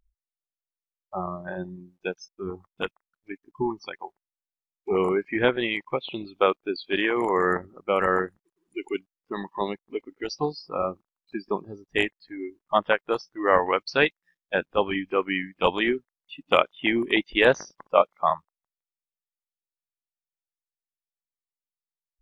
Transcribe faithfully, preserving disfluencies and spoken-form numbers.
uh, and that's the that's the cooling cycle. So if you have any questions about this video or about our liquid thermochromic liquid crystals, uh, please don't hesitate to contact us through our website at w w w dot q a t s dot com.